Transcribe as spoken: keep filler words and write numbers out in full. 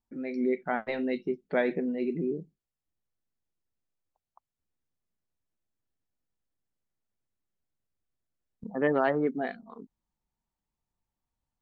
करने के लिए, खाने और नई चीज ट्राई करने के लिए। अरे भाई मैं